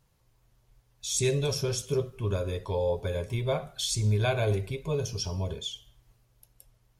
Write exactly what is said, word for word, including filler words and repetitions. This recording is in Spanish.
Siendo su estructura de cooperativa similar al equipo de sus amores.